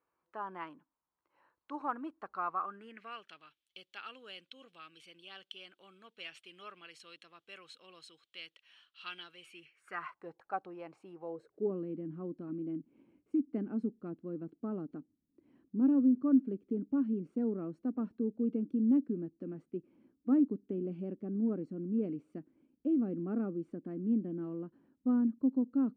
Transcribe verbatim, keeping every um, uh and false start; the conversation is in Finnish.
kirjoittaa näin. Tuhon mittakaava on niin valtava, että alueen turvaamisen jälkeen on nopeasti normalisoitava perusolosuhteet, hanavesi, sähköt, katujen siivous, kuolleiden hautaaminen. Sitten asukkaat voivat palata. Marowin konfliktin pahin seuraus tapahtuu kuitenkin näkymättömästi vaikutteille herkän nuorison mielissä, ei vain Marawissa tai Mindanaolla, vaan koko Kaakkois-